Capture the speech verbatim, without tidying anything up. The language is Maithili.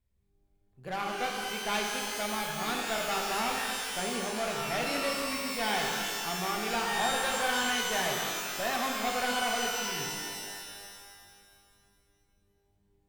ग्राहकक शिकायतक समाधान करबा काल कहीं हमर धैर्य नहीं टूट जाए आ मामला और गड़बड़ा नहीं जाए, तै हम घबरा रहल छी।